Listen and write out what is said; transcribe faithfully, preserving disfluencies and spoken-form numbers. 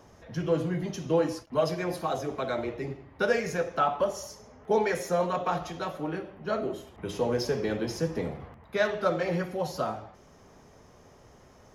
de dois mil e vinte e dois. Nós iremos fazer o pagamento em três etapas, começando a partir da folha de agosto. O pessoal recebendo em setembro. Quero também reforçar